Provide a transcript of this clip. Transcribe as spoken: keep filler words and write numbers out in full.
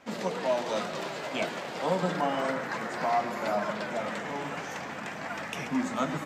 Football legend. Yeah. Urban Meyer, it's body valve. Got a coach. He's undefeated.